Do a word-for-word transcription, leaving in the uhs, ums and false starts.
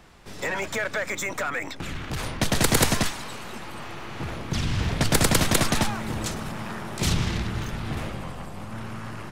Enemy care package incoming.